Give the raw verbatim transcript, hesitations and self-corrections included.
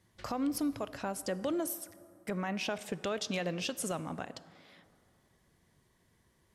Kommen zum Podcast der Bundesgemeinschaft für Deutsch-Niederländische Zusammenarbeit.